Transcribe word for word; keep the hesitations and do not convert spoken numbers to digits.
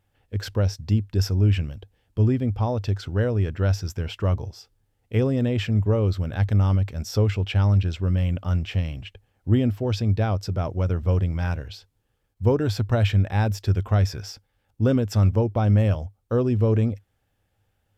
express deep disillusionment, believing politics rarely addresses their struggles. Alienation grows when economic and social challenges remain unchanged, reinforcing doubts about whether voting matters. Voter suppression adds to the crisis. Limits on vote by mail, early voting,